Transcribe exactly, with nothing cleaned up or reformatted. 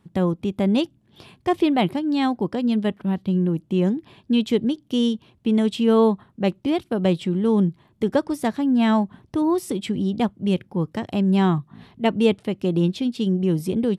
tàu Titanic. Các phiên bản khác nhau của các nhân vật hoạt hình nổi tiếng như chuột Mickey, Pinocchio, Bạch Tuyết và Bảy chú lùn từ các quốc gia khác nhau thu hút sự chú ý đặc biệt của các em nhỏ. Đặc biệt phải kể đến chương trình biểu diễn đồ